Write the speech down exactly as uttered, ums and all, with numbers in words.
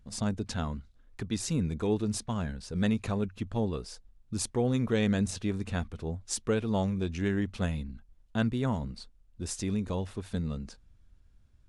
Outside the town could be seen the golden spires and many-coloured cupolas, the sprawling grey immensity of the capital spread along the dreary plain, and beyond, the steely Gulf of Finland.